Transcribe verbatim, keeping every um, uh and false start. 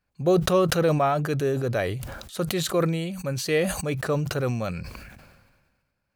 बौद्ध धोरोमा गोदो गोदाय छत्तीसगढ़नि मोनसे मैखोम धोरोममोन।